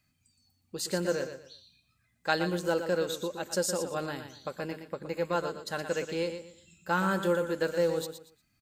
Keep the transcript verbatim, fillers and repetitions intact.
उसके अंदर काली मिर्च डालकर उसको अच्छा सा उबालना है। पकाने पकने के बाद छान कर रखिए। कहाँ जोड़ों पे दर्द है वो